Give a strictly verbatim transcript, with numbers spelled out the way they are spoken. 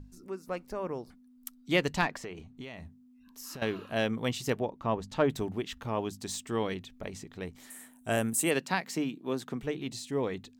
was like totaled? Yeah, the taxi. Yeah. So um, when she said what car was totaled, which car was destroyed, basically. Um, so yeah, the taxi was completely destroyed.